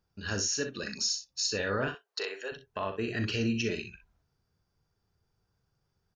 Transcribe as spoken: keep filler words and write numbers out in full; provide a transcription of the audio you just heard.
and has siblings Sarah, David, Bobby, and Katie Jane.